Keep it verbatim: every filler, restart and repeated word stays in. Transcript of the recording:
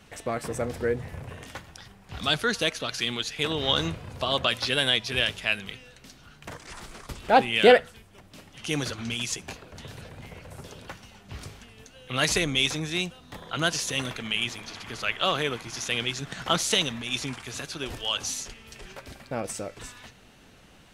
Xbox in seventh grade? My first Xbox game was Halo one, followed by Jedi Knight Jedi Academy. God the, uh, damn it! The game was amazing. When I say amazing, Z, I'm not just saying like amazing just because like, oh hey look, he's just saying amazing. I'm saying amazing because that's what it was. Now it sucks.